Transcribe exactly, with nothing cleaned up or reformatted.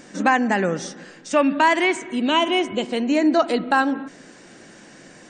Vándalos. Son padres y madres defendiendo el pan.